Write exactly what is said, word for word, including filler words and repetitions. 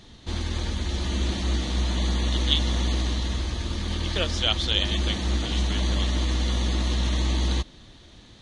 You could have said absolutely anything. I just moved on.